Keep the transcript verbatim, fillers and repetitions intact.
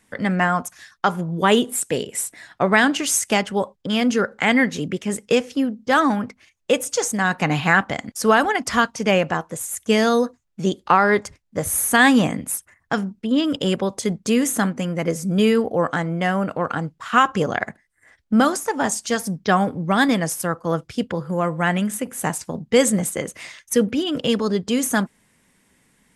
certain amount of white space around your schedule and your energy, because if you don't, it's just not going to happen. So I want to talk today about the skill, the art, the science of being able to do something that is new or unknown or unpopular. Most of us just don't run in a circle of people who are running successful businesses. So being able to do something